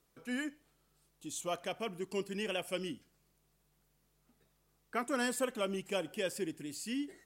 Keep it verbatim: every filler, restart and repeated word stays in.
Tu, tu sois capable de contenir la famille. Quand on a un cercle amical qui est assez rétréci,